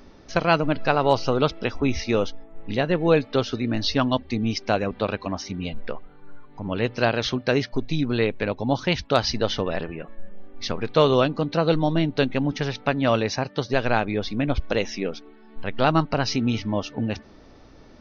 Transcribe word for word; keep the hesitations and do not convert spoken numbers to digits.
cerrado en el calabozo de los prejuicios y le ha devuelto su dimensión optimista de autorreconocimiento. Como letra resulta discutible, pero como gesto ha sido soberbio. Y sobre todo ha encontrado el momento en que muchos españoles, hartos de agravios y menosprecios, reclaman para sí mismos un